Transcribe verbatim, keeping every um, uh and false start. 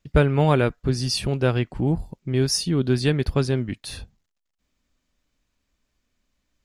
Principalement à la position d'arrêt-court, mais aussi aux deuxième et troisième buts.